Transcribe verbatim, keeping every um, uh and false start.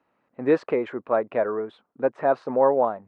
In this case, replied Caderousse, let's have some more wine.